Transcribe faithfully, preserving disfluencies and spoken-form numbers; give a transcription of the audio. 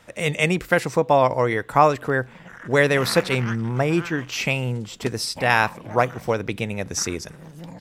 in any professional football or your college career where there was such a major change to the staff right before the beginning of the season?